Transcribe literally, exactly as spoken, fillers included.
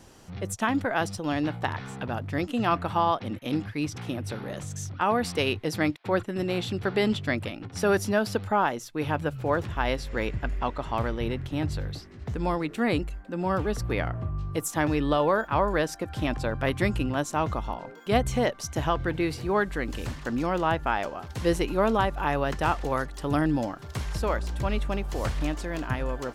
It's time for us to learn the facts about drinking alcohol and increased cancer risks. Our state is ranked fourth in the nation for binge drinking, so it's no surprise we have the fourth highest rate of alcohol-related cancers. The more we drink, the more at risk we are. It's time we lower our risk of cancer by drinking less alcohol. Get tips to help reduce your drinking from Your Life Iowa. Visit your life iowa dot org to learn more. Source twenty twenty-four Cancer in Iowa Report.